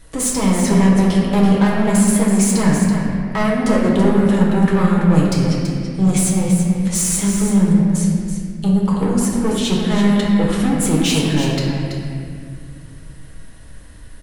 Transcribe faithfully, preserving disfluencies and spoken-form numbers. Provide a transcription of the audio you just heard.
The stairs without making any unnecessary stir, and at the door of her boudoir waited, listening for several moments, in the course of which she heard, or fancied she heard,